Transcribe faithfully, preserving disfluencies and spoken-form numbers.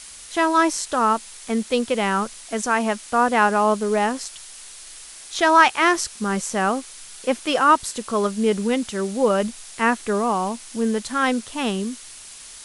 Shall I stop and think it out as I have thought out all the rest? Shall I ask myself if the obstacle of midwinter would, after all, when the time came,